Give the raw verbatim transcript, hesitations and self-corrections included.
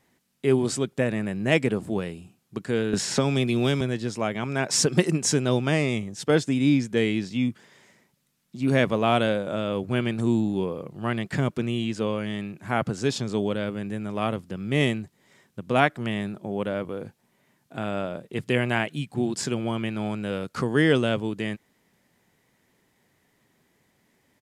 it was looked at in a negative way because so many women are just like, I'm not submitting to no man, especially these days. You you have a lot of uh, women who are running companies or in high positions or whatever, and then a lot of the men, the black men or whatever, uh, if they're not equal to the woman on the career level, then